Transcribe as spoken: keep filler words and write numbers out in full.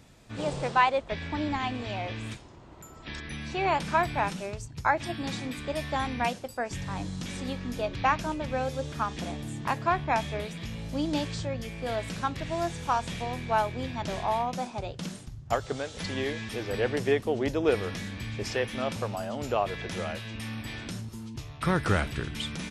He has provided for twenty-nine years. Here at Carcrafters, our technicians get it done right the first time, so you can get back on the road with confidence. At Carcrafters, we make sure you feel as comfortable as possible while we handle all the headaches. Our commitment to you is that every vehicle we deliver is safe enough for my own daughter to drive. Carcrafters.